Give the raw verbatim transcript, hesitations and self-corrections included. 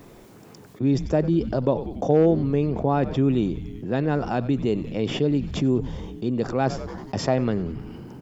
We studied about Koh Mui Hiang Julie, Zainal Abidin and Shirley Chew in the class assignment.